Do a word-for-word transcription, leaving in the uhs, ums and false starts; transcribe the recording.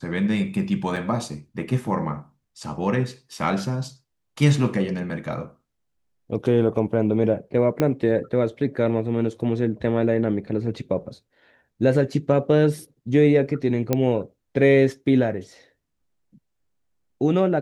¿Se vende en qué tipo de envase? ¿De qué forma? ¿Sabores? ¿Salsas? ¿Qué es lo que hay en el mercado? Ok, lo comprendo. Mira, te voy a plantear, te voy a explicar más o menos cómo es el tema de la dinámica de las salchipapas. Las salchipapas, yo diría que tienen como tres pilares. Uno, la